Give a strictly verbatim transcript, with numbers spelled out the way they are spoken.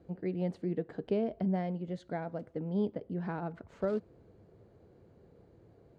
ingredients for you to cook it, and then you just grab like the meat that you have frozen.